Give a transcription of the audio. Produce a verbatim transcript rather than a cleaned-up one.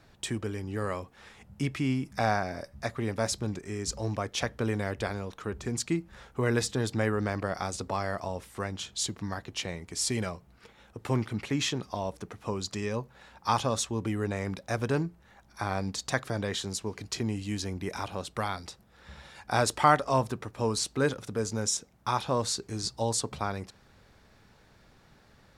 two billion euro. E P uh, Equity Investment is owned by Czech billionaire Daniel Kretinsky, who our listeners may remember as the buyer of French supermarket chain Casino. Upon completion of the proposed deal, Atos will be renamed Eviden, and Tech Foundations will continue using the Atos brand. As part of the proposed split of the business, Atos is also planning to